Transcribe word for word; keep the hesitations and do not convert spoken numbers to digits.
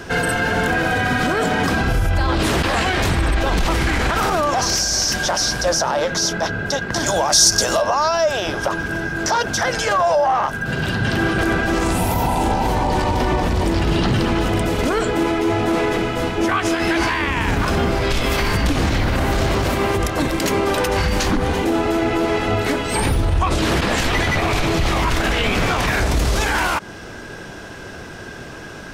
Yes, just as I expected, you are still alive. Continue!